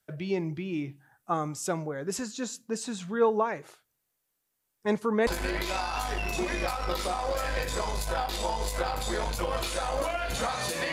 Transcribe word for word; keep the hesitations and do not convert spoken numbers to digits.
a B and B um, somewhere. This is just, this is real life. And for many, we got the power and it don't stop, won't stop, we don't know it's our